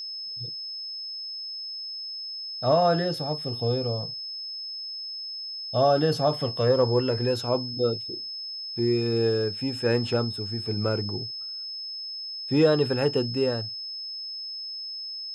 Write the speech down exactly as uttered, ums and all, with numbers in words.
اه ليه صحاب في القاهرة. اه ليه صحاب في القاهرة، بقول لك ليه صحاب في في في في عين شمس، وفي في المرج، في يعني في الحتت دي يعني.